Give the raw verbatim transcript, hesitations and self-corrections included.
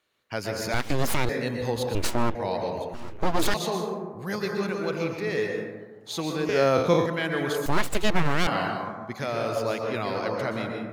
has exactly the same impulse control problems, but was also really good at what he did, so that uh, Cobra Commander was forced to keep him around because, like, you know, every time he